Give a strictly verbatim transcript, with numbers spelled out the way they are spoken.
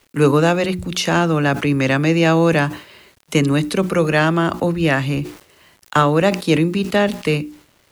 Luego de haber escuchado la primera media hora de nuestro programa o viaje, ahora quiero invitarte